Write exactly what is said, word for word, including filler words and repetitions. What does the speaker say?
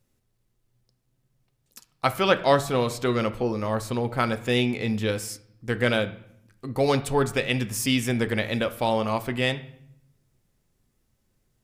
I feel like Arsenal is still going to pull an Arsenal kind of thing and just, they're going to, going towards the end of the season, they're going to end up falling off again.